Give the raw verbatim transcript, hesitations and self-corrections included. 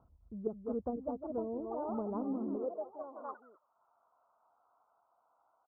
यकृताचा स्त्राव मला मानवतच नाही.